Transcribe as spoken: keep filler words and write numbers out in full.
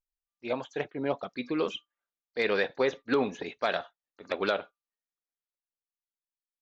digamos, tres primeros capítulos, pero después, ¡blum!, se dispara. Espectacular.